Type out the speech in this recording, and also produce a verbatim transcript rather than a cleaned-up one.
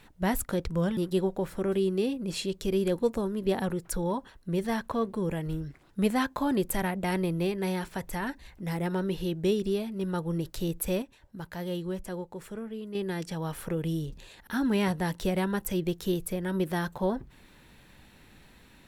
Basketball nyingĩ gũkũ bũrũri-inĩ nĩ ciĩkĩrĩire gũthomithia arutwo mĩthako ngũrani. Mĩthako nĩ taranda nene na ya bata, na arĩa mamĩhĩmbĩirie nĩ magunĩkĩte, makagĩa igweta gũkũ bũrũri-inĩ na nja wa bũrũri. Amwe ya athaki arĩa mateithĩkĩte na mĩthako